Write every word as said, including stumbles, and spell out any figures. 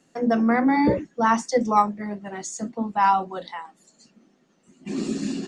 And the murmur lasted longer than a simple vow would have.